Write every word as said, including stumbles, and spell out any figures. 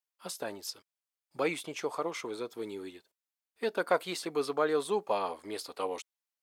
Останется. Боюсь, ничего хорошего из этого не выйдет. Это как если бы заболел зуб, а вместо того,